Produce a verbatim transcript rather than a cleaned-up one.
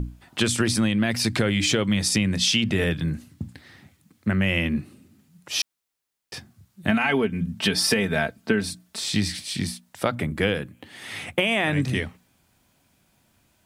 Just recently in Mexico, you showed me a scene that she did, and I mean, shit. And I wouldn't just say that. There's she's she's fucking good. And thank you.